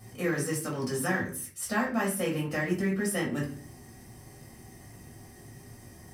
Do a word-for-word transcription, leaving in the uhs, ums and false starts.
Irresistible desserts. Start by saving thirty-three percent with